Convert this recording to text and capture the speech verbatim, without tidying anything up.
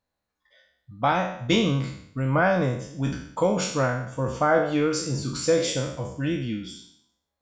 Bing remained with Couchran for five years in succession of reviews.